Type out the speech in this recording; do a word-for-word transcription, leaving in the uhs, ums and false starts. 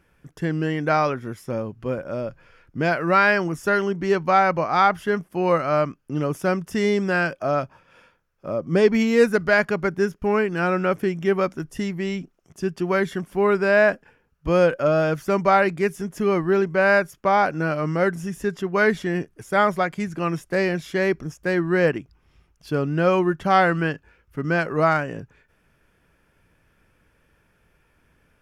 ten million dollars or so. But uh, Matt Ryan would certainly be a viable option for um, you know, some team that uh, uh, maybe he is a backup at this point, and I don't know if he can give up the T V situation for that. But uh, if somebody gets into a really bad spot in an emergency situation, it sounds like he's going to stay in shape and stay ready. So no retirement for Matt Ryan.